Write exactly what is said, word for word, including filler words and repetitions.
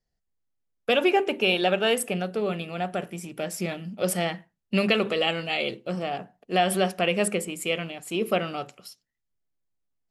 Pero fíjate que la verdad es que no tuvo ninguna participación, o sea, nunca lo pelaron a él, o sea, las, las parejas que se hicieron y así fueron otros.